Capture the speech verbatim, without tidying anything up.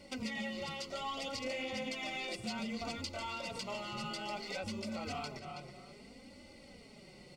Nella noche hay un fantasma que asusta la